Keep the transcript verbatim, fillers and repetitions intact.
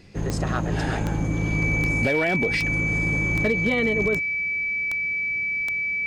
this to happen tonight. They were ambushed. And again, and it was